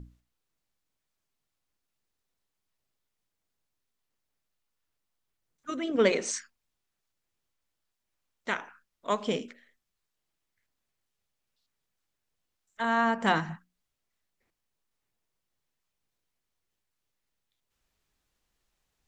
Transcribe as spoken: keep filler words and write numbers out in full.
Tudo em inglês. Tá, ok. Ah, tá.